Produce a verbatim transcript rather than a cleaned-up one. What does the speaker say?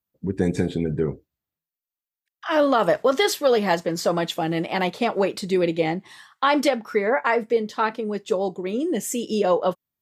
with the intention to do. I love it. Well, this really has been so much fun, and, and I can't wait to do it again. I'm Deb Krier. I've been talking with Joel Green, the C E O of